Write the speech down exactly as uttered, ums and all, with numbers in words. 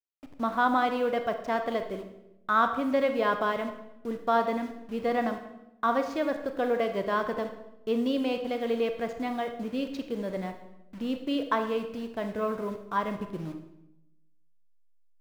മഹാമാരിയുടെ പശ്ചാത്തലത്തിൽ ആഭ്യന്തര വ്യാപാരം, ഉൽപാദനം, വിതരണം, അവശ്യവസ്തുക്കളുടെ ഗതാഗതം എന്നീ മേഖലകളിലെ പ്രശ്നങ്ങൾ നിരീക്ഷിക്കുന്നതിന് D P I I T control room ആരംഭിക്കുന്നു.